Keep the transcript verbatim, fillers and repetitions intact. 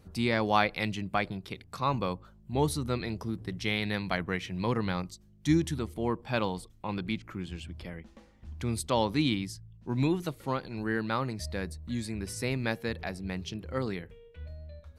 D I Y engine biking kit combo, most of them include the J and M vibration motor mounts due to the four pedals on the beach cruisers we carry. To install these, remove the front and rear mounting studs using the same method as mentioned earlier.